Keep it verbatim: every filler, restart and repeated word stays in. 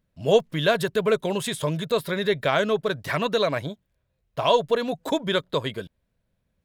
ମୋ ପିଲା ଯେତେବେଳେ କୌଣସି ସଙ୍ଗୀତ ଶ୍ରେଣୀରେ ଗାୟନ ଉପରେ ଧ୍ୟାନ ଦେଲା ନାହିଁ, ତା' ଉପରେ ମୁଁ ଖୁବ୍ ବିରକ୍ତ ହୋଇଗଲି।